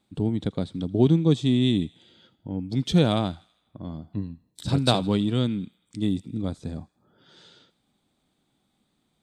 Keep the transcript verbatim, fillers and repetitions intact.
도움이 될 것 같습니다. 모든 것이 어, 뭉쳐야 어, 음, 산다. 그렇죠. 뭐 이런 게 있는 것 같아요.